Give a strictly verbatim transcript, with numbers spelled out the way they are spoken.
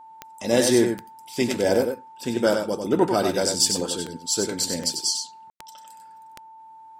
And as you think about it, think about what the Liberal Party does in similar circumstances.